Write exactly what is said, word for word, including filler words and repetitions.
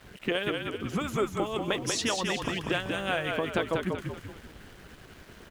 que veut, veut pas, même si on est prudent et qu'on est encore plus